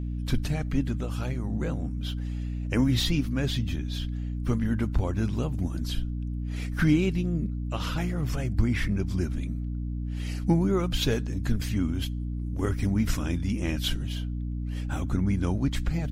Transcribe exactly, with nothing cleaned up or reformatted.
to tap into the higher realms and receive messages from your departed loved ones, creating a higher vibration of living. When we are upset and confused, where can we find the answers? How can we know which path